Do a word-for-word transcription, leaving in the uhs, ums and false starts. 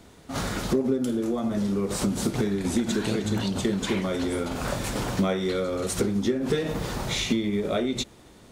Problemele oamenilor sunt pe zi ce trece din ce în ce mai, mai stringente și aici